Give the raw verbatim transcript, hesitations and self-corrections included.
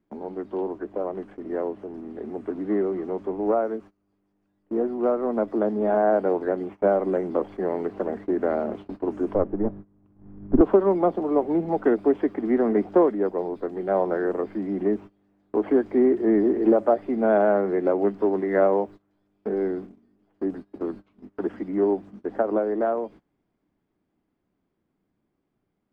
de todos los que estaban exiliados en, en Montevideo y en otros lugares, y ayudaron a planear, a organizar la invasión extranjera a su propia patria. Pero fueron más o menos los mismos que después escribieron la historia cuando terminaron las guerras civiles. O sea que eh, la página de la vuelta obligado eh, él prefirió dejarla de lado